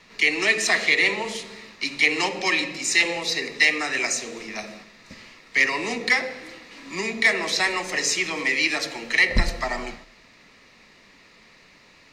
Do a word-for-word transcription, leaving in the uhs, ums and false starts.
que no exageremos y que no politicemos el tema de la seguridad. Pero nunca, nunca nos han ofrecido medidas concretas para mitigar